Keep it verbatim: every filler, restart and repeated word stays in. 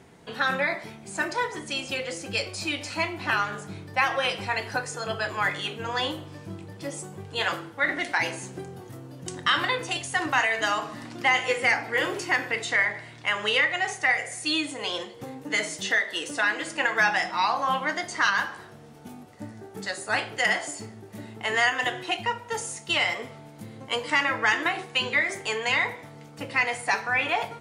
pounder. Sometimes it's easier just to get two ten pounds. That way it kind of cooks a little bit more evenly. Just, you know, word of advice. I'm gonna take some butter though that is at room temperature, and we are gonna start seasoning this turkey. So I'm just gonna rub it all over the top, just like this. And then I'm gonna pick up the skin and kind of run my fingers in there to kind of separate it.